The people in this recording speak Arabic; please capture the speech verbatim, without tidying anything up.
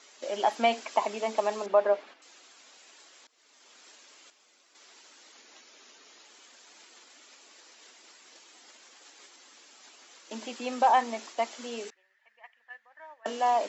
الاسماك تحديدا كمان من بره. انتي تيم بقى انك تاكلي بتحبي اكل طيب بره ولا